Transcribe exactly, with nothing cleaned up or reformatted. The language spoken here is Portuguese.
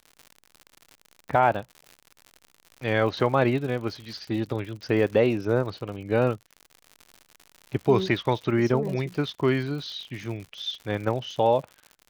Cara, é o seu marido, né? Você disse que vocês estão juntos aí há dez anos, se eu não me engano. E, pô, Sim, vocês isso construíram mesmo. muitas coisas juntos, né? Não só